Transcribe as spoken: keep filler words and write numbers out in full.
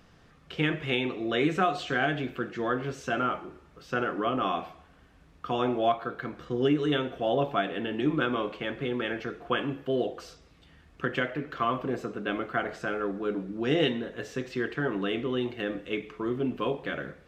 campaign lays out strategy for Georgia's Senate, Senate runoff, calling Walker completely unqualified. In a new memo, campaign manager Quentin Fulks projected confidence that the Democratic senator would win a six-year term, labeling him a proven vote-getter.